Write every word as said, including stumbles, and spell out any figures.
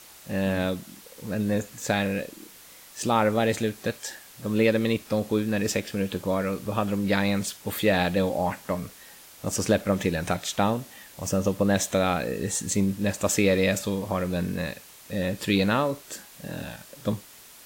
Eh, men så här slarvar i slutet. De leder med nitton sju när det är sex minuter kvar, och då hade de Giants på fjärde och arton. Och så släpper de till en touchdown. Och sen så på nästa, sin nästa serie så har de en eh, three and out. Eh, de